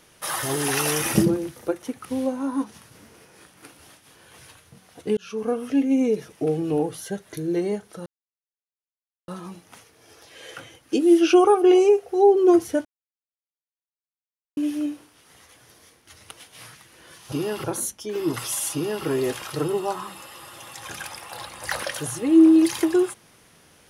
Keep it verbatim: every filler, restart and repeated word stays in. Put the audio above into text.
Холодной потекла, и журавли уносят лето. И журавли уносят. И раскинув серые крыла, звенит в